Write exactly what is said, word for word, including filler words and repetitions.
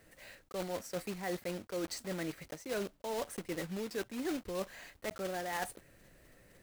como Sophie Halfin, coach de manifestación, o si tienes mucho tiempo, te acordarás